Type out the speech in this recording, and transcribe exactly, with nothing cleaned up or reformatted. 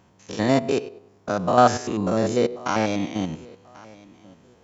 Select a bus to Budget I N N.